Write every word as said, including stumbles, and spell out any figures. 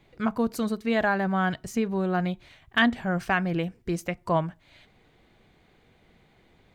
Mä kutsun sut vierailemaan sivuillani and her family dot com.